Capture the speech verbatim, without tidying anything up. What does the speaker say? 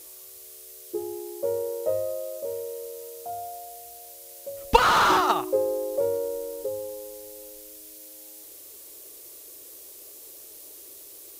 爸！